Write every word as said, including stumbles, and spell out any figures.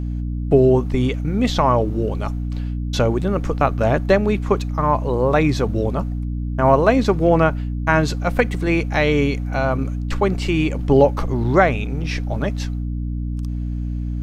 for the missile warner. So we're going to put that there. Then we put our laser warner. Now our laser warner has effectively a um, twenty block range on it.